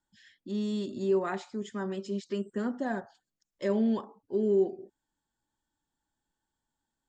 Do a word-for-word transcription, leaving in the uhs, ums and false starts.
E, e eu acho que ultimamente a gente tem tanta. É um. O,